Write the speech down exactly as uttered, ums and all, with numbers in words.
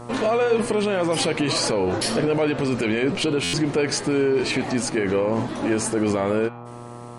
Ale wrażenia zawsze jakieś są. Jak najbardziej pozytywnie. Przede wszystkim tekst Świetlickiego jest z tego znany.